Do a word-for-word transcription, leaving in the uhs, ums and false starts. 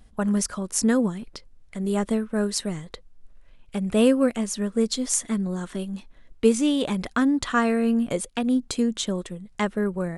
One was called Snow White, and the other Rose Red, and they were as religious and loving, busy and untiring as any two children ever were.